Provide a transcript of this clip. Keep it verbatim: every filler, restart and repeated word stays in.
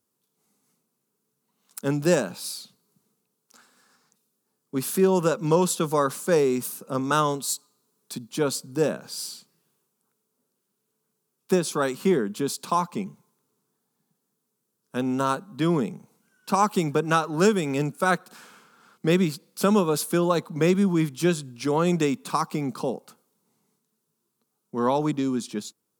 And this, we feel that most of our faith amounts to just this. This right here, just talking and not doing. Talking but not living. In fact, maybe some of us feel like maybe we've just joined a talking cult where all we do is just